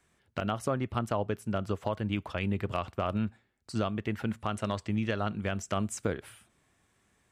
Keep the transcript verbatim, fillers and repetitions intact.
Danach sollen die Panzerhaubitzen dann sofort in die Ukraine gebracht werden. Zusammen mit den fünf Panzern aus den Niederlanden wären es dann zwölf.